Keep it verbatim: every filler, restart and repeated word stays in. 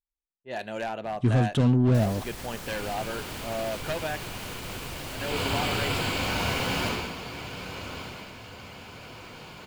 Yeah, no doubt about you that. You have done well. Good point there, Robert. Uh, Kovac, I know it was a lot of racing.